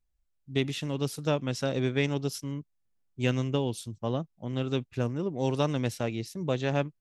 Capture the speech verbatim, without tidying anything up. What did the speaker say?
bebişin odası da mesela ebeveyn odasının yanında olsun falan. Onları da bir planlayalım. Oradan da mesela geçsin. Baca hem